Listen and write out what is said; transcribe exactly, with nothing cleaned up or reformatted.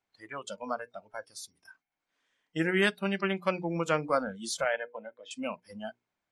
데려오자고 말했다고 밝혔습니다. 이를 위해 토니 블링컨 국무장관을 이스라엘에 보낼 것이며